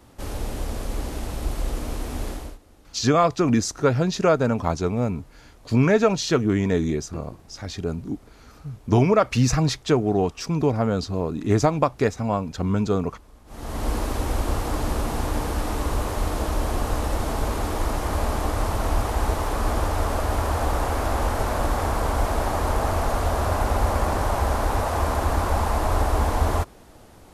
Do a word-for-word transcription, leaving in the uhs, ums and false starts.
지정학적 리스크가 현실화되는 과정은 국내 정치적 요인에 의해서 사실은 너무나 비상식적으로 충돌하면서 예상 밖의 상황 전면전으로